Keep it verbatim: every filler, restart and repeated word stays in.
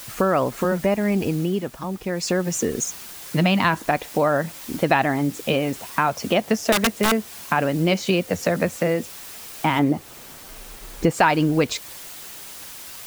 referral for a veteran in need of home care services. The main aspect for the veterans is how to get the services, how to initiate the services, and deciding which